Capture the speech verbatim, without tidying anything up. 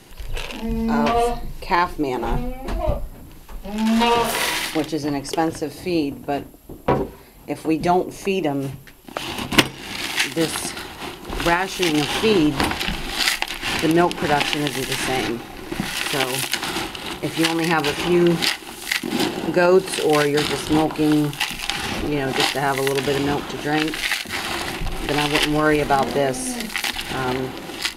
of calf manna, which is an expensive feed, but if we don't feed them this rationing of feed, the milk production isn't the same. So if you only have a few goats, or you're just milking, you know, just to have a little bit of milk to drink, then I wouldn't worry about this. Um,